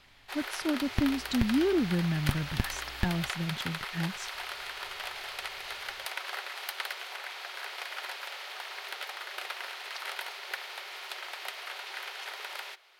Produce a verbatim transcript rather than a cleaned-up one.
What sort of things do you remember best? Alice ventured to ask.